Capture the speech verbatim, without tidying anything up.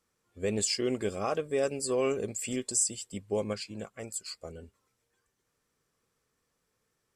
Wenn es schön gerade werden soll, empfiehlt es sich, die Bohrmaschine einzuspannen.